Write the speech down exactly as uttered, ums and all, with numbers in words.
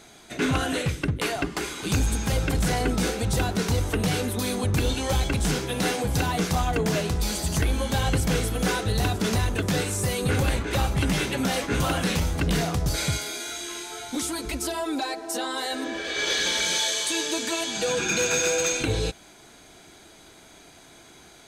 Money, yeah. We used to play pretend, give each other different names. We would build a rocket ship and then we'd fly far away. Used to dream of outer space, but now they're laughing at the face, singing, wake up, you need to make money, yeah. Wish we could turn back time to the good old days.